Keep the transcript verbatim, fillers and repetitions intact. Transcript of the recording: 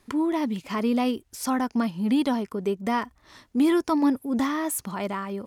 बुढा भिखारीलाई सडकमा हिँडिरहेको देख्दा मेरो त मन उदास भएर आयो।